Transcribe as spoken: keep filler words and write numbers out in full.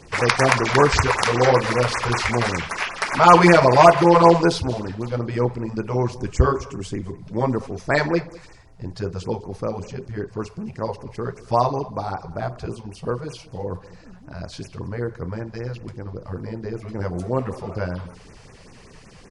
They come to worship the Lord with us this morning. My, we have a lot going on this morning. We're going to be opening the doors of the church to receive a wonderful family into this local fellowship here at First Pentecostal Church, followed by a baptism service for uh, Sister America Mendez. We're going to, Hernandez. We're going to have a wonderful time.